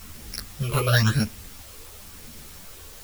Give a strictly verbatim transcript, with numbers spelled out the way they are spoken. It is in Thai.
ทำอะไรนะครับ